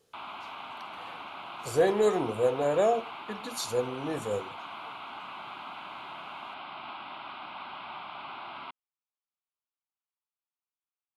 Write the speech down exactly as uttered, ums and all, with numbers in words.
D ayen ur nban ara i d-ittbanen iban.